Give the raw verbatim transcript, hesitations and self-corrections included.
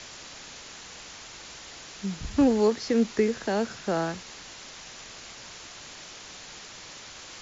в общем ты ха-ха